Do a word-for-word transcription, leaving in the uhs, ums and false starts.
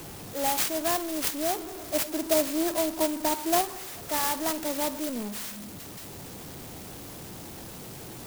La seva missió és protegir un comptable que ha blanquejat diners.